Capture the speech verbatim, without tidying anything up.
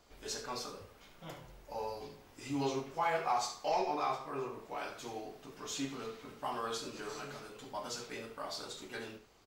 is a counselor. Hmm. Um, he was required, as all other aspirants are required, to, to proceed with the primary resting during like, to participate in the process, to get in